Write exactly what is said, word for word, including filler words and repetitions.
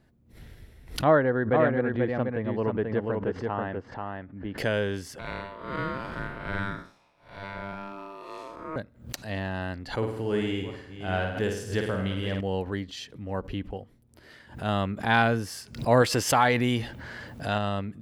All right, everybody, All right, I'm going to do something do a little bit different, little bit different this, time, this time because uh, and hopefully uh, this different medium will reach more people. Um, as our society um,